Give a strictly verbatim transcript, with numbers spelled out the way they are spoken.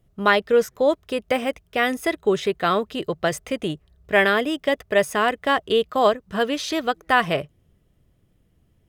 Microscope के तहत cancer कोशिकाओं की उपस्थिति प्रणालीगत प्रसार का एक और भविष्यवक्ता है।